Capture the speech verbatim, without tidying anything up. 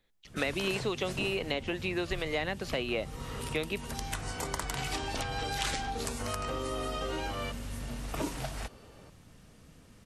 मैं भी यही सोच रहा हूँ कि नेचुरल चीज़ों से मिल जाए ना तो सही है, क्योंकि